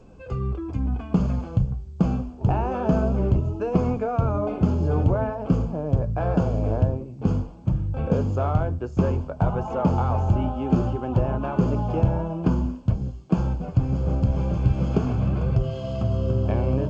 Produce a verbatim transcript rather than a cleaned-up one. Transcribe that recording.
Everything goes away. It's hard to say forever, so I'll see you here and there now and again.